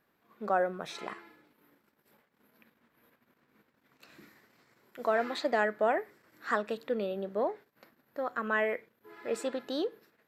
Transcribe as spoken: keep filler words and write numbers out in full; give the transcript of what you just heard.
গরম মশলা। গরম মশলা দেওয়ার পর হালকা একটু নেড়ে নিব। তো আমার রেসিপিটি